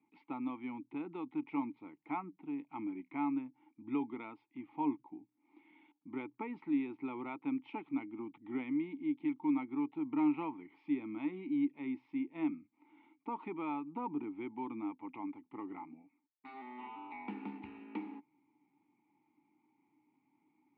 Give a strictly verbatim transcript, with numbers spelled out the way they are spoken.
stanowią te dotyczące country, amerykany, bluegrass i folku. Brad Paisley jest laureatem trzech nagród Grammy i kilku nagród branżowych C M A i A C M. To chyba dobry wybór na początek programu.